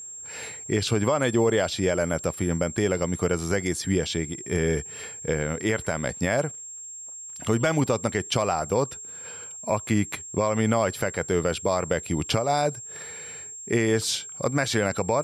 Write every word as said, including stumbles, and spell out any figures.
És hogy van egy óriási jelenet a filmben, tényleg, amikor ez az egész hülyeség ö, ö, értelmet nyer, hogy bemutatnak egy családot, akik valami nagy feketőves barbecue család, és ott mesélnek a